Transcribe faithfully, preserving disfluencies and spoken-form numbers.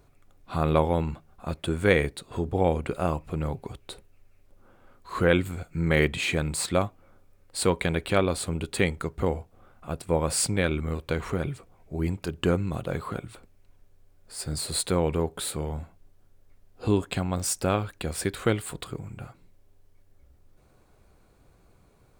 handlar om att du vet hur bra du är på något. Självmedkänsla, så kan det kallas om du tänker på att vara snäll mot dig själv och inte döma dig själv. Sen så står det också, hur kan man stärka sitt självförtroende?